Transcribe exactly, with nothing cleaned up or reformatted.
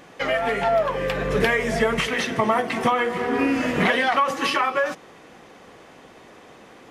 Today is Yom Shlishi Paman Kitoiv. May you trust the Shabbos.